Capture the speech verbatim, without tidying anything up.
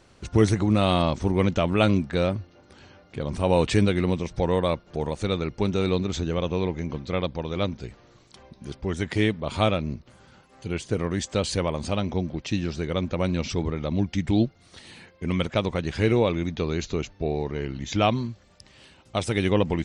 Después de que una furgoneta blanca que avanzaba a ochenta kilómetros por hora por la acera del puente de Londres se llevara todo lo que encontrara por delante. Después de que bajaran tres terroristas, se abalanzaran con cuchillos de gran tamaño sobre la multitud en un mercado callejero al grito de "esto es por el Islam", hasta que llegó la policía.